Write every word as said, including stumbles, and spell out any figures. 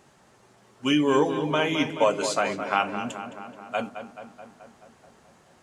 We were all made by the same hand, and